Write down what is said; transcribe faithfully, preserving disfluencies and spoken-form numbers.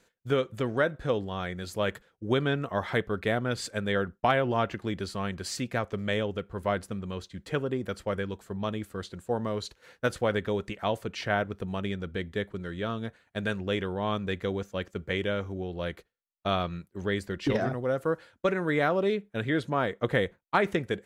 the the red pill line is like, women are hypergamous and they are biologically designed to seek out the male that provides them the most utility. That's why they look for money first and foremost. That's why they go with the alpha Chad with the money and the big dick when they're young, and then later on they go with like the beta who will like um raise their children yeah. or whatever. But in reality, and here's my okay, I think that